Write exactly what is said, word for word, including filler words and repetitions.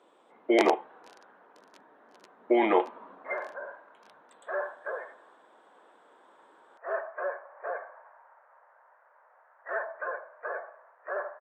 uno, uno.